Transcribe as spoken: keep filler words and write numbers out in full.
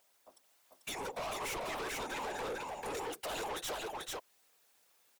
ഇന്ന് ബാർബർ ഷോപ്പിൽ വരുന്നതിന് മുമ്പ് നിങ്ങൾ തല കുളിച്ചോ?